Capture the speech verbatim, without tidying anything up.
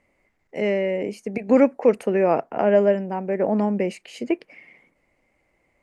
Ee, işte bir grup kurtuluyor aralarından böyle on on beş kişilik.